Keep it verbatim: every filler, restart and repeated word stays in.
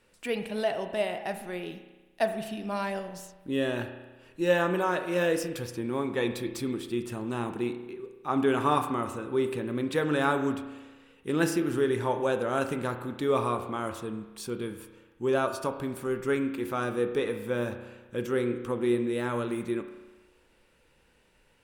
drink a little bit every every few miles. Yeah, yeah. I mean, I yeah, it's interesting. I won't get into it too much detail now, but he, I'm doing a half marathon at the weekend. I mean, generally I would, unless it was really hot weather, I think I could do a half marathon sort of without stopping for a drink. If I have a bit of a, a drink, probably in the hour leading up.